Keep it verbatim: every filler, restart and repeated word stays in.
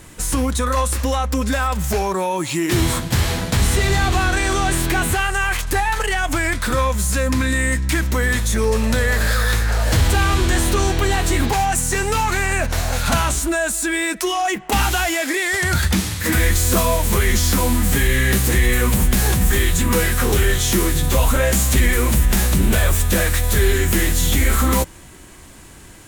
суть розплату для ворогів. Сілля варилось в казанах темряви, кров землі кипить у них. Там, де ступлять їх босі ноги, гасне світло й падає гріх. Крик сови, шум вітрів, відьми кличуть до хрестів, не втекти від їх рук.